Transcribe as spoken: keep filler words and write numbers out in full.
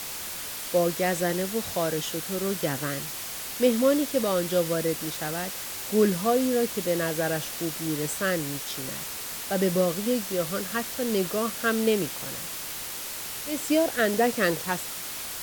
با گزنه و خار شتر و گون. مهمانی که به آنجا وارد می شود گلهایی را که به نظرش خوب می رسند می چیند و به باقی گیاهان حتی نگاه هم نمی کند. بسیار اندکند کس